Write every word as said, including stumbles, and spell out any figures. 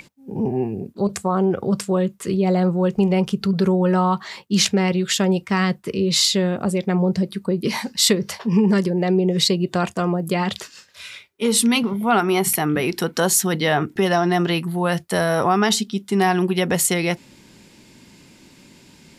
ott van, ott volt, jelen volt, mindenki tud róla, ismerjük Sanyikát, és azért nem mondhatjuk, hogy sőt, nagyon nem minőségi tartalmat gyárt. És még valami eszembe jutott az, hogy például nemrég volt Almási Kitti nálunk, ugye beszélget